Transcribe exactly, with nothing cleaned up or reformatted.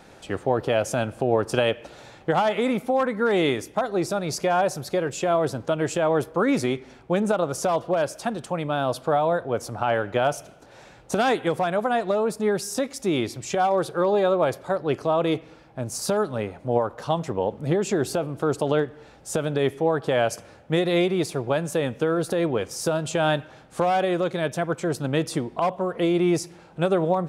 To your forecast then for today. Your high eighty-four degrees, partly sunny skies, some scattered showers and thunder showers, breezy, winds out of the southwest ten to twenty miles per hour with some higher gusts. Tonight you'll find overnight lows near sixty, some showers early, otherwise partly cloudy and certainly more comfortable. Here's your seven First Alert seven day forecast. Mid eighties for Wednesday and Thursday with sunshine. Friday looking at temperatures in the mid to upper eighties. Another warm